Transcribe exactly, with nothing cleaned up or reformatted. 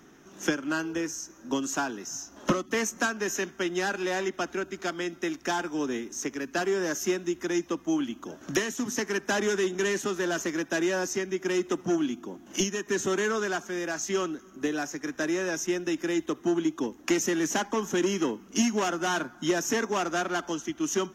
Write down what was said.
Fernández González. Protestan desempeñar leal y patrióticamente el cargo de Secretario de Hacienda y Crédito Público, de Subsecretario de Ingresos de la Secretaría de Hacienda y Crédito Público y de Tesorero de la Federación de la Secretaría de Hacienda y Crédito Público, que se les ha conferido, y guardar y hacer guardar la Constitución